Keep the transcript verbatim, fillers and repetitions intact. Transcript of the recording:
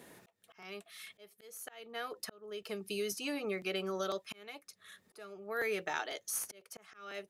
Okay, if this side note totally confused you and you're getting a little panicked, don't worry about it. Stick to how I've